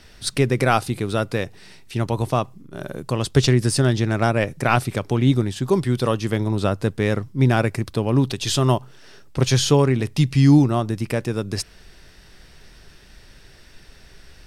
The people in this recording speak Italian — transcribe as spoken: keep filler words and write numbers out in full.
schede grafiche usate fino a poco fa eh, con la specializzazione nel generare grafica, poligoni sui computer, oggi vengono usate per minare criptovalute. Ci sono processori, le T P U, no, dedicati ad addestrare